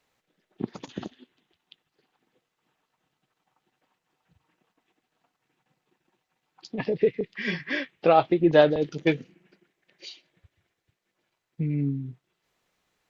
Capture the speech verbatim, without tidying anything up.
अरे ट्रैफिक ही ज्यादा है तो फिर। हम्म।